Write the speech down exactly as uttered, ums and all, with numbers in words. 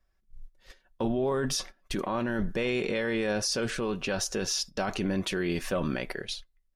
Awards to honor Bay Area social justice documentary filmmakers.